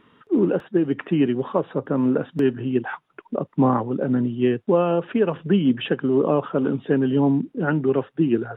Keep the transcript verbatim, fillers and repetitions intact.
والأسباب كثيرة، وخاصة الأسباب هي الحقد والأطماع والأنانيات، وفي رفضية بشكل آخر. الإنسان اليوم عنده رفضية لها.